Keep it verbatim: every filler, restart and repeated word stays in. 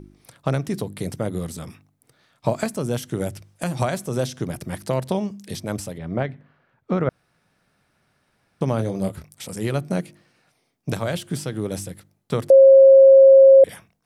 hanem titokként megőrzöm. Ha ezt az esküvet, ha ezt az eskümet megtartom, és nem szegem meg, örvendek a tudományomnak és az életnek, de ha esküszegő leszek, történik.